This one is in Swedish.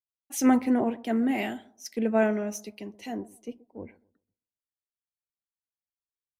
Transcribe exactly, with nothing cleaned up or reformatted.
som man kunde orka med skulle vara några stycken tändstickor.